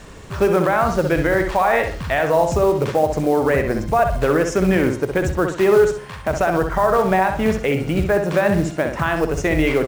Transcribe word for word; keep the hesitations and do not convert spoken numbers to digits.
Cleveland Browns have been very quiet, as also the Baltimore Ravens. But there is some news. The Pittsburgh Steelers have signed Ricardo Matthews, a defensive end who spent time with the San Diego